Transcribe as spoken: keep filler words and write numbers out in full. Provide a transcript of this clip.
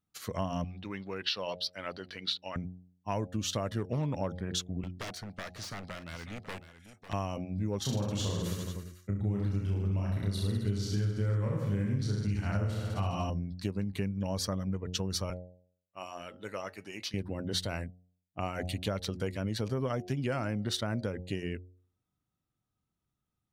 um, doing workshops and other things on how to start your own alternate school. That's in Pakistan primarily, but um, we also want to sort of go into the global market as well, because there, there are a lot of learnings that we have um, given कि नौ साल हमने बच्चों के साथ uh, लगा के देख लिए to understand uh, कि क्या चलता है क्या नहीं चलता. तो I think yeah I understand that कि